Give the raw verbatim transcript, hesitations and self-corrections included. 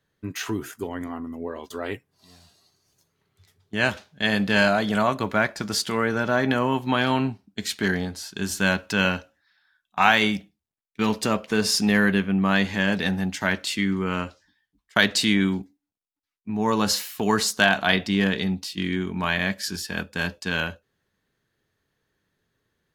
truth going on in the world, right? Yeah. And, uh, you know, I'll go back to the story that I know of my own experience is that uh, I built up this narrative in my head and then tried to uh, try to more or less force that idea into my ex's head that uh,